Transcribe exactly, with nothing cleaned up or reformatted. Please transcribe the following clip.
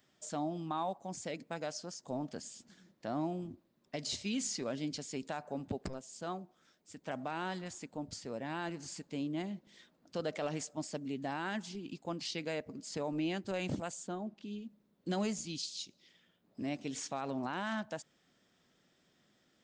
mal consegue pagar suas contas. Então, é difícil a gente aceitar como população, você trabalha, você cumpre o seu horário, você tem, né, toda aquela responsabilidade, e quando chega a época do seu aumento, é a inflação que não existe, né, que eles falam lá, está